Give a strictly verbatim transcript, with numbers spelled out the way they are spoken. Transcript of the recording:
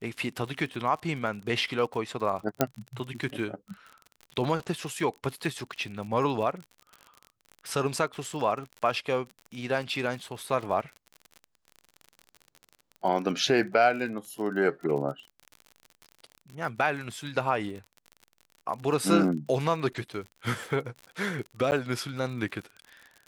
E, tadı kötü. Ne yapayım ben? beş kilo koysa da. Tadı kötü. Domates sosu yok. Patates yok içinde. Marul var. Sarımsak sosu var. Başka iğrenç iğrenç soslar var. Anladım. Şey Berlin usulü yapıyorlar. Yani Berlin usulü daha iyi. Burası hmm. ondan da kötü. Berlin usulünden de kötü.